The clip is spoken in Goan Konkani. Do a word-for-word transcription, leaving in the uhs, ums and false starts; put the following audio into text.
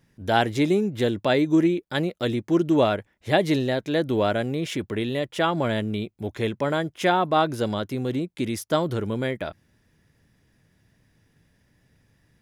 दार्जिलिंग जलपाईगुरी आनी अलीपुरदुआर ह्या जिल्ल्यांतल्या दुआरांनी शिंपडिल्ल्या च्या मळ्यांनी मुखेलपणान च्या बाग जमातींमदीं किरिस्तांव धर्म मेळटा.